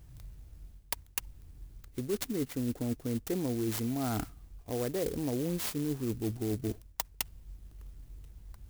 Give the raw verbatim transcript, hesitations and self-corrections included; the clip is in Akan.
Ɛbotum atu nkɔnkɔntam ma wɔadzi mu a, ɔwɔ dɛ ɛma wo nsu no huru bobobo.